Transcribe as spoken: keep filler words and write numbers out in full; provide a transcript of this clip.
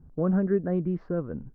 one hundred ninety-seven.